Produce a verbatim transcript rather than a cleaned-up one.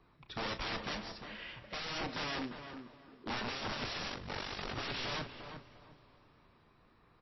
to our podcast. And um,